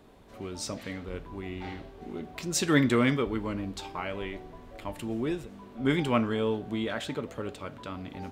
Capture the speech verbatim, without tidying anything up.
was something that we were considering doing, but we weren't entirely comfortable with. Moving to Unreal, we actually got a prototype done in